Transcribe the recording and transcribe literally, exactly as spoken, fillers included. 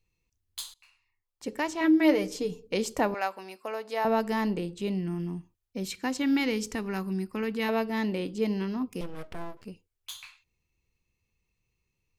Kika kya mmere ki ekitabula ku mikolo gy'Abaganda egy'ennono? Ekika ky'emmere ekitabula ku mikolo gy'Abaganda egy'ennono ge matooke.